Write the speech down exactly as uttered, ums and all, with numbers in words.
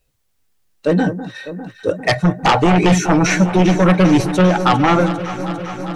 তাই না? তো এখন তাদের এই সমস্যা তৈরি করাটা নিশ্চয়ই আমার